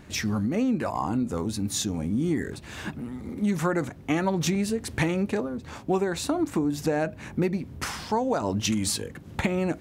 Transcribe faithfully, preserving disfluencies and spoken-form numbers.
She remained on those ensuing years. You've heard of analgesics, painkillers? Well, there are some foods that may be proalgesic, pain